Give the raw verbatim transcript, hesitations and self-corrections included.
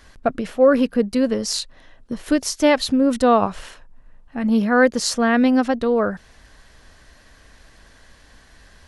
But before he could do this, the footsteps moved off, and he heard the slamming of a door.